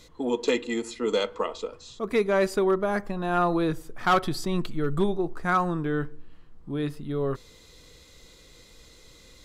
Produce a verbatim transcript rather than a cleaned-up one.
who will take you through that process. Okay guys, so we're back now with how to sync your Google Calendar with your